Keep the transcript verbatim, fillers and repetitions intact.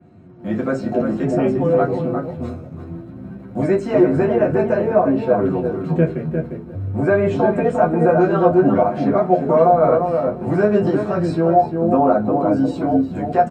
Il était pas si compliqué que ça, c'est une fraction. Vous étiez, vous aviez la tête ailleurs, Michel, le jour. Tout à fait, tout à fait. Vous avez chanté, ça vous a donné un peu de là. Je sais pas pourquoi. Vous avez dit fraction dans la composition du quatre.